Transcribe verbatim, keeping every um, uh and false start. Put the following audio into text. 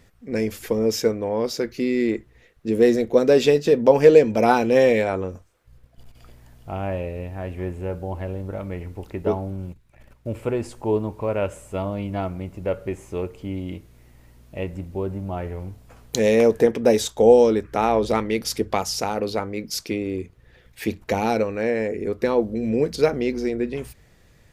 na infância nossa que de vez em quando a gente é bom relembrar, né, Alan? Ah, é. Às vezes é bom relembrar mesmo, porque dá O- um, um frescor no coração e na mente da pessoa que é de boa demais, viu? É, o tempo da escola e tal, os amigos que passaram, os amigos que ficaram, né? Eu tenho algum, muitos amigos ainda de infância.